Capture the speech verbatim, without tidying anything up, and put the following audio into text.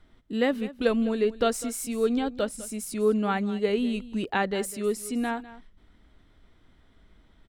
Levi kple Mole tɔsisiwo nye tɔsisi siwo nɔ anyi ɣeyiɣi kpui aɖe siwo sina